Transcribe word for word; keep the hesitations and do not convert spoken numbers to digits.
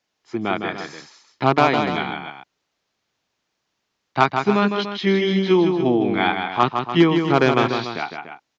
妻です。ただいま、竜巻注意情報が発表されました。